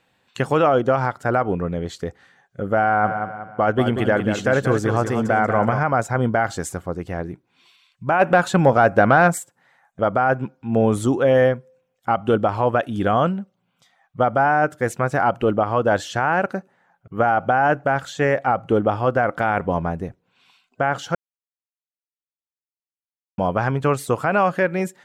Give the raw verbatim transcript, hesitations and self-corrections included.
که خود آیدا حق طلب اون رو نوشته و باید بگیم که در بیشتر توضیحات این برنامه هم از همین بخش استفاده کردیم. بعد بخش مقدمه است و بعد موضوع عبدالبها و ایران و بعد قسمت عبدالبها در شرق و بعد بخش عبدالبها در غرب آمده. بخش های ما و همینطور سخن آخر نیز